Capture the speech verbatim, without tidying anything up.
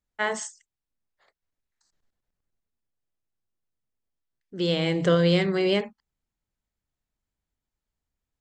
Estás bien, todo bien, muy bien.